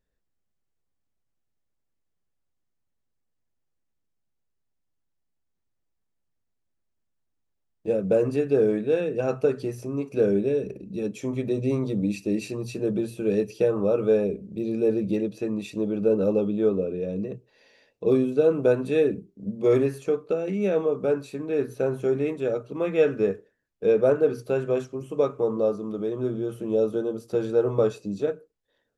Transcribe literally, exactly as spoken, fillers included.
Ya bence de öyle. Ya hatta kesinlikle öyle. Ya çünkü dediğin gibi işte işin içinde bir sürü etken var ve birileri gelip senin işini birden alabiliyorlar yani. O yüzden bence böylesi çok daha iyi ama ben şimdi sen söyleyince aklıma geldi. Ee, ben de bir staj başvurusu bakmam lazımdı. Benim de biliyorsun yaz dönemi stajlarım başlayacak.